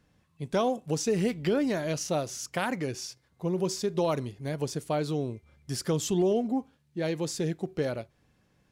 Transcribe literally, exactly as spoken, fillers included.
Então, você reganha essas cargas quando você dorme, né? Você faz um descanso longo e aí você recupera.